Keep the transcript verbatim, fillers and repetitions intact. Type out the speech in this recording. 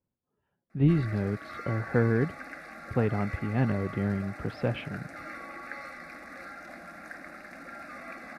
These notes are heard played on piano during processions.